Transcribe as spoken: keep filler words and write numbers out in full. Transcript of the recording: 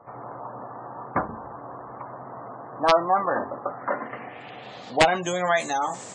Now remember, what I'm doing right now